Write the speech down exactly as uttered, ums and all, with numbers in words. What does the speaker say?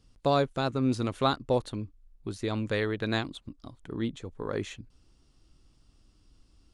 Five fathoms and a flat bottom was the unvaried announcement after each operation.